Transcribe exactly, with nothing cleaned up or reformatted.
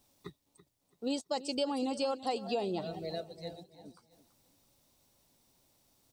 વીસ પચીસ મહિનો જેવો થઈ ગયો અહીંયા.